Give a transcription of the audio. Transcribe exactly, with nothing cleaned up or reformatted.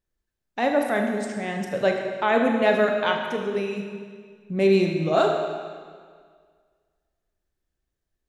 I have a friend who's trans, but like I would never actively maybe look